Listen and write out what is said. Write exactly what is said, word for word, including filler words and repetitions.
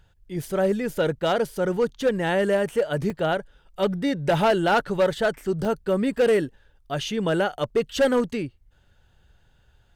Israeli सरकार सर्वोच्च न्यायालयाचे अधिकार अगदी दहा लाख वर्षांत सुद्धा कमी करेल अशी मला अपेक्षा नव्हती.